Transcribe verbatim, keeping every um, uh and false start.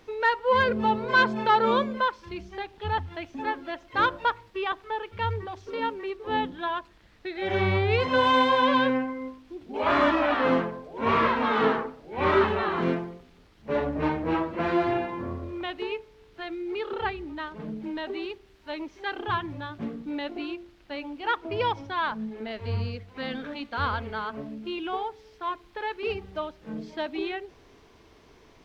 Me vuelvo más tarumba si se crece y se destapa y acercándose a mi vera grita: ¡Guapa, guapa, guapa! Me dicen mi reina, me dicen serrana, me dicen graciosa, me dicen gitana, y los atrevidos se bien